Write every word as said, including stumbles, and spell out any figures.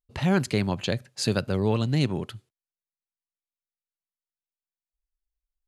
parent game object so that they're all enabled.